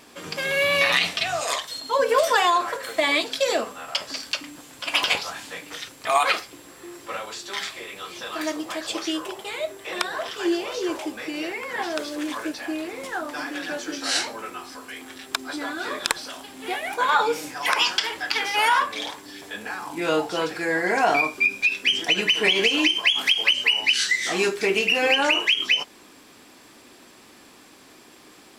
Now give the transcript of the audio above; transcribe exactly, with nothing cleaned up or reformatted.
Thank you. Oh, you're welcome. Thank you. But I was still skating on thin ice. Let me touch your beak again. Oh, yeah, you're a good girl. You're a good girl. Diamond exercise weren't enough for me. I stopped kidding myself. Get close. You're a good girl. Are you pretty? Are you a pretty girl?